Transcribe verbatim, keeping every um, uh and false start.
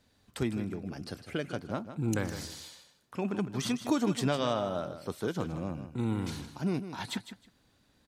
붙어 있는 경우 많잖아요. 플랜카드나. 네. 그런 거 좀 무심코 좀 지나갔었어요, 저는. 음. 아니, 아직